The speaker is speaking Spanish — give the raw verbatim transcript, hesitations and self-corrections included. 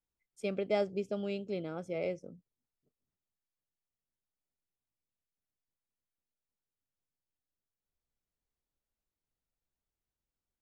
Siempre te has visto muy inclinado hacia eso.